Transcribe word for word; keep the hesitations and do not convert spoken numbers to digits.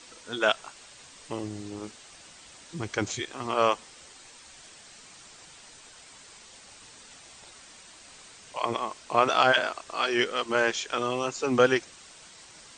لا. مم، ما كان في اه انا انا أي... أي... ماشي. انا مثلا بقالي